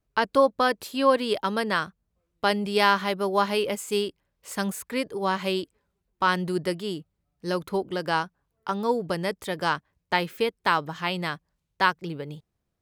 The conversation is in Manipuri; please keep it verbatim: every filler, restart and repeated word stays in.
ꯑꯇꯣꯞꯄ ꯊꯤꯑꯣꯔꯤ ꯑꯃꯅ ꯄꯥꯟꯗ꯭ꯌ ꯍꯥꯏꯕ ꯋꯥꯍꯩ ꯑꯁꯤ ꯁꯪꯁꯀ꯭ꯔꯤꯠ ꯋꯥꯍꯩ ꯄꯥꯟꯗꯨꯗꯒꯤ ꯂꯧꯊꯣꯛꯂꯒ ꯑꯉꯧꯕ ꯅꯠꯇ꯭ꯔꯒ ꯇꯥꯏꯐꯦꯠ ꯇꯥꯕ ꯍꯥꯏꯅ ꯇꯥꯛꯂꯤꯕꯅꯤ꯫